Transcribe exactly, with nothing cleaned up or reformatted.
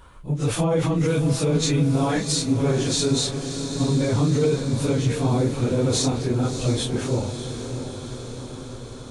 Of the five hundred thirteen knights and burgesses, only one hundred thirty-five had ever sat in that place before.